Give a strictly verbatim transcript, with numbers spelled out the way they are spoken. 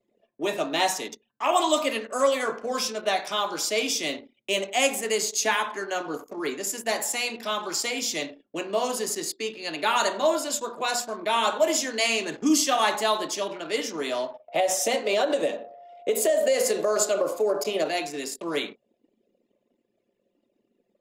with a message. I want to look at an earlier portion of that conversation in Exodus chapter number three. This is that same conversation when Moses is speaking unto God, and Moses requests from God, what is your name, and who shall I tell the children of Israel has sent me unto them? It says this in verse number fourteen of Exodus three.